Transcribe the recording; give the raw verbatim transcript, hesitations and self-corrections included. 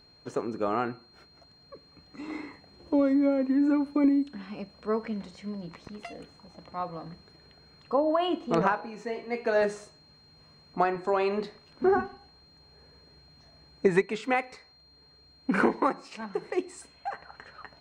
But something's going on. Oh my god, you're so funny. It broke into too many pieces. That's a problem. Go away, Theo. Well, happy Saint Nicholas, mein Freund. Is it geschmeckt? Watch the face.